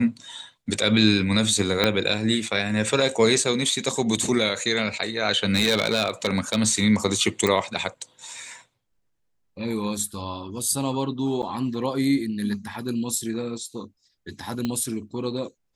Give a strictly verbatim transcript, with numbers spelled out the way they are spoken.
بتقابل المنافس اللي غلب الاهلي، فيعني هي فرقه كويسه ونفسي تاخد بطوله اخيرا الحقيقه، عشان هي بقى لها اكتر من خمس سنين ما خدتش بطوله واحده حتى. ايوه يا اسطى، بس انا برضو عندي رايي ان الاتحاد المصري ده يا اسطى، الاتحاد المصري للكوره ده